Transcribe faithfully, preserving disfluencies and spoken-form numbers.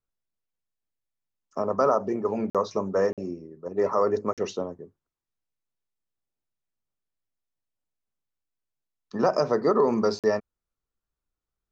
انا بلعب بينج بونج اصلا بقالي بقالي حوالي اتناشر سنه كده. لا فاكرهم بس يعني